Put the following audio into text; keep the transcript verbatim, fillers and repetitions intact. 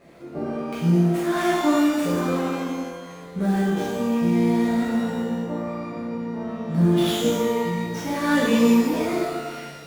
平台荒草满天，那是家里面